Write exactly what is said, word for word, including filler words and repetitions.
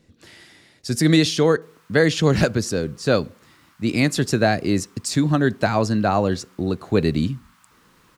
So it's going to be a short, very short episode. So the answer to that is two hundred thousand dollars liquidity,